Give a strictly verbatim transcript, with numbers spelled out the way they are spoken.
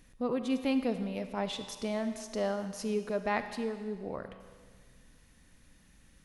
What would you think of me if I should stand still and see you go back to your reward?